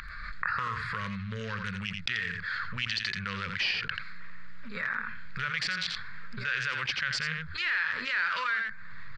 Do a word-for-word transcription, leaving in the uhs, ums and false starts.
her from more than we did. We just didn't know that we should. Yeah. Does that make sense? Is, yeah. that, is that what you're trying to say? Yeah, yeah. Or